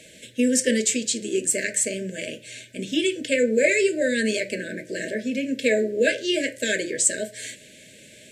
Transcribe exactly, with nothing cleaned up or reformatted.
He was going to treat you the exact same way. And he didn't care where you were on the economic ladder. He didn't care what you had thought of yourself.